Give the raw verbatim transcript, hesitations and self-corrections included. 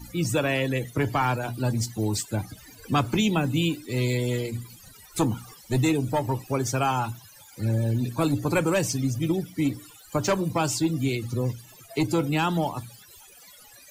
Israele prepara la risposta. Ma prima di eh, insomma, vedere un po' quale sarà, eh, quali potrebbero essere gli sviluppi, facciamo un passo indietro e torniamo a